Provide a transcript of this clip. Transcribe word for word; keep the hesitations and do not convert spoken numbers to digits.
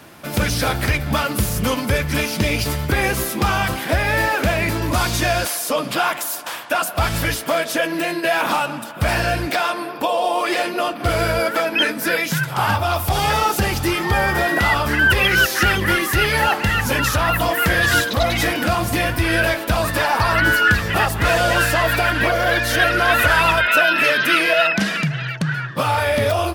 Frischer kriegt man's nun wirklich nicht. Bismarck, Hering, Matjes und Lachs, das Backfischbrötchen in der Hand, Wellen, Gambojen und Möwen in Sicht. Aber Vorsicht, die Möwen haben dich im Visier, sind scharf auf Fischbrötchen, klaust dir direkt aus der Hand. Pass bloß auf dein Brötchen, auf raten wir dir. Bei uns